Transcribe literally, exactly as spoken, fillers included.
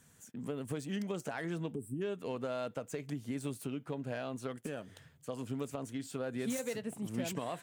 falls irgendwas Tragisches noch passiert oder tatsächlich Jesus zurückkommt her und sagt, ja. zwanzig fünfundzwanzig ist soweit, jetzt hier wird er das nicht wischen wir auf.